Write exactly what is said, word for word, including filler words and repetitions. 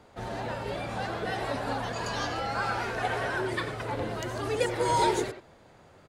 Wie l'éponge.